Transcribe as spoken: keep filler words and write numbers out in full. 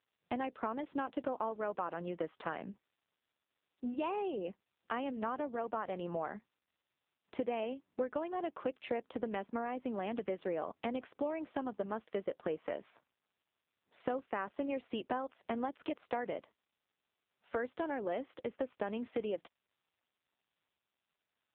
And I promise not to go all robot on you this time. Yay! I am not a robot anymore. Today, we're going on a quick trip to the mesmerizing land of Israel and exploring some of the must-visit places. So fasten your seatbelts and let's get started. First on our list is the stunning city of